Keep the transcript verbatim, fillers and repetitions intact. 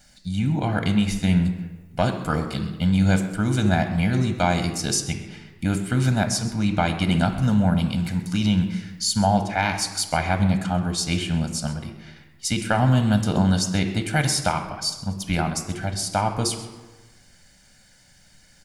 You are anything but broken, and you have proven that merely by existing. You have proven that simply by getting up in the morning and completing small tasks, by having a conversation with somebody. You see, trauma and mental illness, they, they try to stop us. Let's be honest, they try to stop us